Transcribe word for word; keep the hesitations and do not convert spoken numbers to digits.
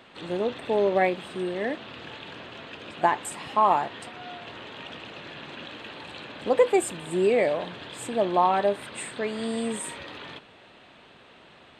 little pool right here. That's hot. Look at this view. See a lot of trees.